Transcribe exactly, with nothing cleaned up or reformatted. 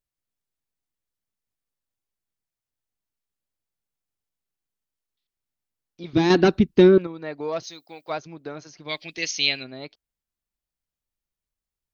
E vai adaptando o negócio com, com as mudanças que vão acontecendo, né?